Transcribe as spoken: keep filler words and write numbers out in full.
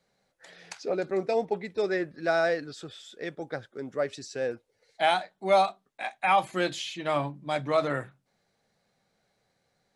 So, le preguntaba un poquito de la, sus épocas en Drive She Said. Uh, well, Al Fritsch, you know, my brother,